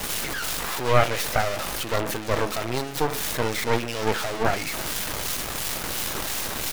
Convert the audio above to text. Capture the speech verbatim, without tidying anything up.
fue arrestada durante el derrocamiento del Reino de Hawái.